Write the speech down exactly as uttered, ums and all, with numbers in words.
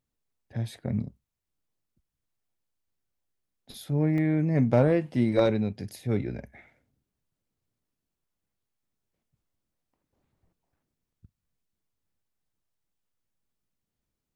確かに。そういうね、バラエティがあるのって強いよね。